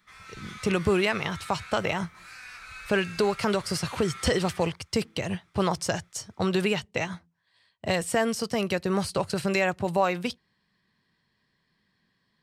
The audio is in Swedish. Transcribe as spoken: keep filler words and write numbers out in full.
till att börja med att fatta det. För då kan du också så skita i vad folk tycker på något sätt, om du vet det. Eh, sen så tänker jag att du måste också fundera på vad är viktigt.